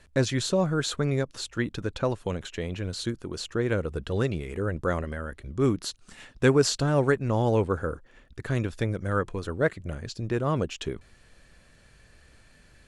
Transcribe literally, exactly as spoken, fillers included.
as you saw her swinging up the street to the telephone exchange in a suit that was straight out of the Delineator and brown American boots, there was style written all over her, the kind of thing that Mariposa recognized and did homage to.